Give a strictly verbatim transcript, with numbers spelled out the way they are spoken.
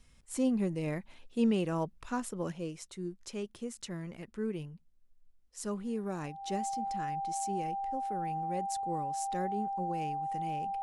Seeing her there, he made all possible haste to take his turn at brooding. So he arrived just in time to see a pilfering red squirrel starting away with an egg.